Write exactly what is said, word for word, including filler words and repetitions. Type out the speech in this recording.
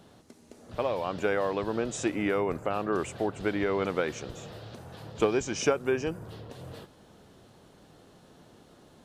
Hello, I'm J R Liverman, C E O and founder of Sports Video Innovations. So this is ShutVision.